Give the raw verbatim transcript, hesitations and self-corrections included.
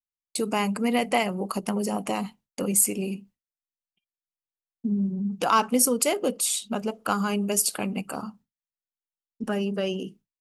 जो बैंक में रहता है वो खत्म हो जाता है, तो इसीलिए। हम्म, तो आपने सोचा है कुछ, मतलब कहाँ इन्वेस्ट करने का? वही वही।